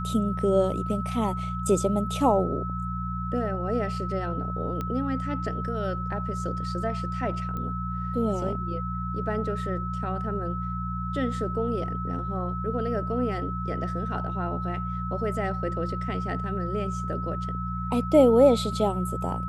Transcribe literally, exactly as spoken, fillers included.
听歌，一边看姐姐们跳舞。对，我也是这样的，我因为它整个 episode 实在是太长了，对，所以一般就是挑他们正式公演，然后如果那个公演演得很好的话，我会我会再回头去看一下他们练习的过程。哎，对，我也是这样子的，